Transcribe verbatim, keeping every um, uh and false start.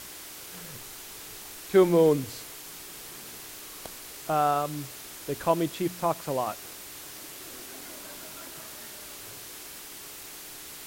Two moons. Um, they call me Chief Talks a Lot.